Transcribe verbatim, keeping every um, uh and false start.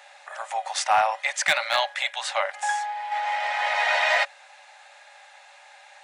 her vocal style, it's gonna melt people's hearts.